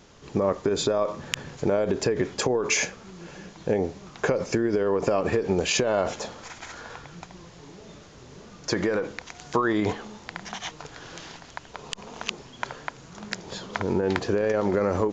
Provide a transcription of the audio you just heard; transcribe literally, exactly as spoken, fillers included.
knock this out, and I had to take a torch and cut through there without hitting the shaft to get it free. And then today I'm gonna hope